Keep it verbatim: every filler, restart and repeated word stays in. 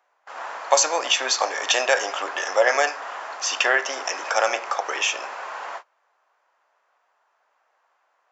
Possible issues on the agenda include the environment, security, and economic cooperation.